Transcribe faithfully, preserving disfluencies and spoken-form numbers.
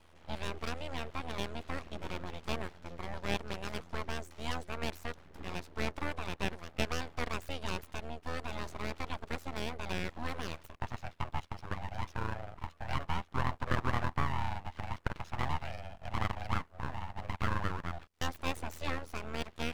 El reemprendimiento de ámbito iberoamericano tendrá lugar mañana jueves diez de marzo a las cuatro de la tarde. Abel Torresilla es técnico del Observatorio Ocupacional de la U A M H. Esos expertos, que su mayoría son estudiantes, pueden tomar una nota de formas profesionales y de la realidad, ¿no?, del mercado laboral. Esta sesión se enmarca